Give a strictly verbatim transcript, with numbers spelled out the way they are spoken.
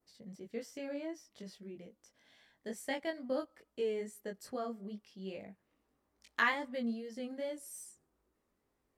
questions. If you're serious, just read it. The second book is The twelve-Week Year. I have been using this